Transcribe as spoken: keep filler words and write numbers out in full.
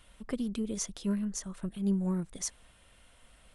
What could he do to secure himself from any more of this?